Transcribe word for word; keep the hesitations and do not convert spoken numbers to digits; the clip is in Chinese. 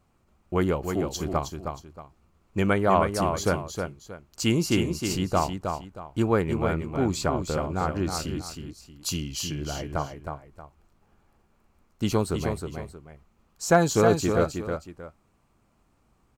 唯有父知道。你们要谨慎，警醒祈祷，因为你们不晓得那日期几时来到。弟兄姊妹，三十二节的